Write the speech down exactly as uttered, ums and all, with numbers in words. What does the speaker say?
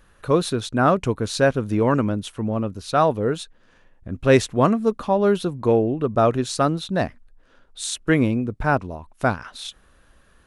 Croesus now took a set of the ornaments from one of the salvers, and placed one of the collars of gold about his son's neck, springing the padlock fast.